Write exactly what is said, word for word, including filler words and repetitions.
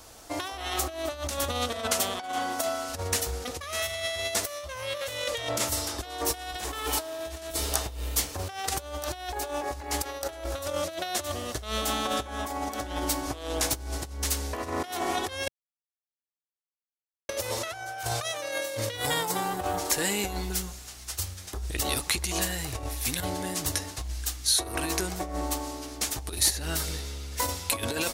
Sembro e gli occhi di lei finalmente sorridono, poi sale, chiude la